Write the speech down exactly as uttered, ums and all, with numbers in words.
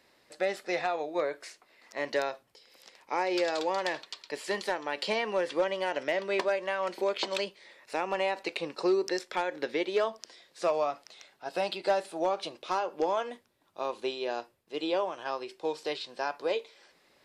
That's basically how it works. And uh, I uh, wanna, cause since uh, my camera is running out of memory right now, unfortunately, so I'm gonna have to conclude this part of the video. So uh, I thank you guys for watching part one of the uh, video on how these pull stations operate.